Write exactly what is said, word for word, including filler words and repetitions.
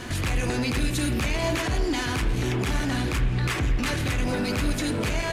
Better when we do together now. Nah, nah. Much better when we do together.